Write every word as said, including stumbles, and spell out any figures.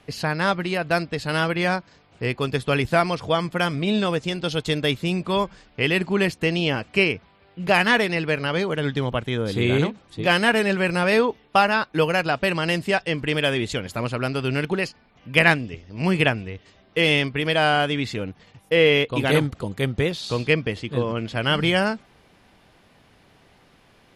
Sanabria, Dante Sanabria. Eh, contextualizamos, Juanfran, mil novecientos ochenta y cinco, el Hércules tenía que ganar en el Bernabéu, era el último partido de Liga, sí, ¿no? Sí. Ganar en el Bernabéu para lograr la permanencia en Primera División. Estamos hablando de un Hércules grande, muy grande, en Primera División. Eh, ¿Con, y ganó, Kem, ¿Con Kempes? Con Kempes y con Sanabria.